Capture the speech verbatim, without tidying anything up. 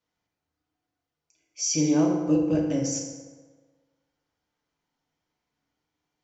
сериал ппс